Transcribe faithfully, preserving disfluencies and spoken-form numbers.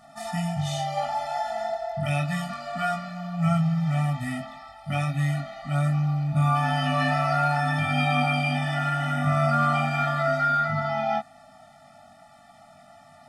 fish. Rabbit, run, run, rabbit, rabbit, run by.